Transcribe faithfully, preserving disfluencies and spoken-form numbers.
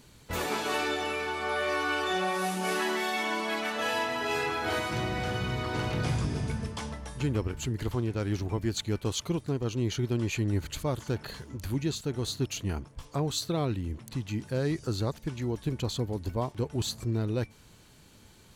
Dzień dobry, przy mikrofonie Dariusz Buchowiecki. Oto skrót najważniejszych doniesień w czwartek, dwudziestego stycznia. W Australii T G A zatwierdziło tymczasowo dwa doustne leki.